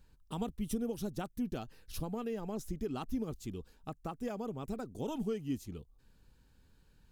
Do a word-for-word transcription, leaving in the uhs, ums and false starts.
আমার পিছনে বসা যাত্রীটা সমানে আমার সিটে লাথি মারছিল আর তাতে আমার মাথাটা গরম হয়ে গিয়েছিল।